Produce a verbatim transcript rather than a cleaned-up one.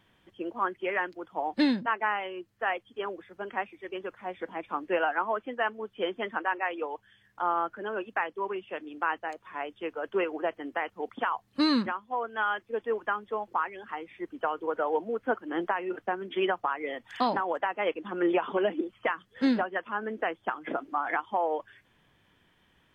情况截然不同。嗯，大概在七点五十分开始，这边就开始排长队了。然后现在目前现场大概有呃可能有一百多位选民吧，在排这个队伍，在等待投票。嗯，然后呢，这个队伍当中华人还是比较多的，我目测可能大约有三分之一的华人。哦，那我大概也跟他们聊了一下，嗯，了解他们在想什么，然后。